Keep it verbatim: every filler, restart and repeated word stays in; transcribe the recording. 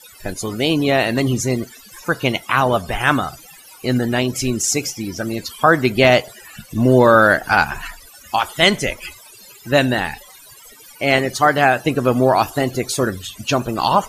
Pennsylvania, and then he's in frickin' Alabama in the nineteen sixties. I mean, it's hard to get more uh, authentic than that. And it's hard to have, think of a more authentic sort of jumping off